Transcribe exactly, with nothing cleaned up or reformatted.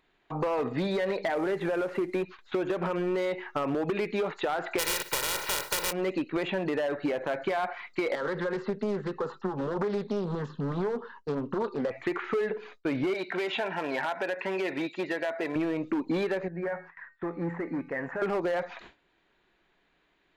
अब v यानी average velocity. सो जब हमने मोबिलिटी ऑफ चार्ज कैरियर पढ़ा था तब हमने एक इक्वेशन डिराइव किया था क्या कि average velocity is equal to mobility means mu into electric field. तो ये इक्वेशन हम यहाँ पे रखेंगे, v की जगह पे म्यू इनटू ई रख दिया, तो ई से ई कैंसिल हो गया।